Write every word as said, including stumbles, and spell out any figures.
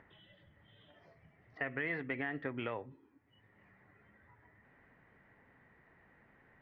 A breeze began to blow.